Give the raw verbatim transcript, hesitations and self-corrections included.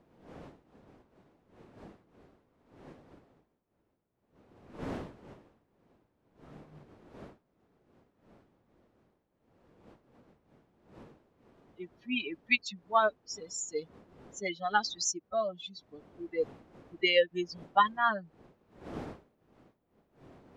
Et puis, et puis tu vois, c'est, c'est, ces gens-là se séparent juste pour, pour des, pour des raisons banales.